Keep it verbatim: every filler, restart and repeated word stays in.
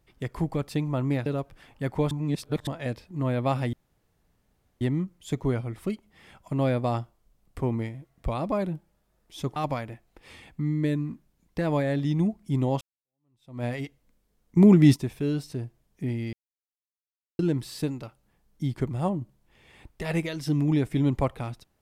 Jeg kunne godt tænke mig en mere setup. Jeg kunne også tænke mig, at når jeg var herhjemme, så kunne jeg holde fri. Og når jeg var på, med, på arbejde, så kunne jeg arbejde. Men der hvor jeg er lige nu i Norsk, som er muligvis det fedeste øh, medlemscenter i København, der er det ikke altid muligt at filme en podcast.